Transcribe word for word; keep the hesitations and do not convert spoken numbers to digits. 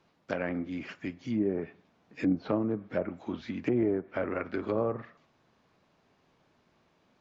برانگیختگی انسان برگزیده پروردگار